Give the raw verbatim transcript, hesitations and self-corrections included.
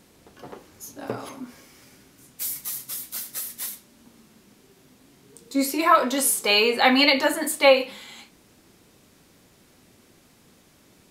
So, do you see how it just stays? I mean, it doesn't stay